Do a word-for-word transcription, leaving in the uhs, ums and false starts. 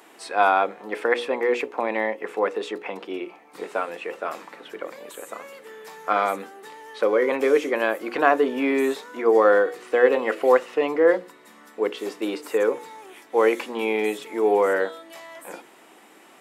Um, your first finger is your pointer, your fourth is your pinky, your thumb is your thumb, because we don't use our thumbs. Um, so what you're going to do is you're going to, you can either use your third and your fourth finger, which is these two, or you can use your,